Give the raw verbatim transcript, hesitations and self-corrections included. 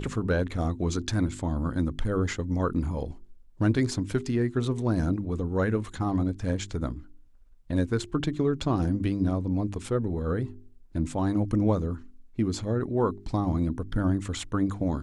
Christopher Badcock was a tenant farmer in the parish of Martinhull, renting some fifty acres of land with a right of common attached to them. And at this particular time, being now the month of February, and fine open weather, he was hard at work plowing and preparing for spring corn.